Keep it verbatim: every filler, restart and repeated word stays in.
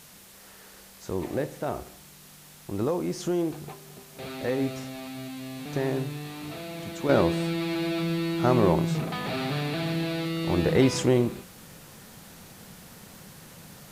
So let's start. On the low E string, eight, ten to twelve hammer-ons. On the A string,